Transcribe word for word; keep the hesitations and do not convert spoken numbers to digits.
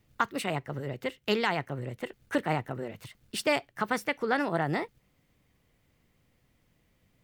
altmış ayakkabı üretir, elli ayakkabı üretir, kırk ayakkabı üretir. İşte kapasite kullanım oranı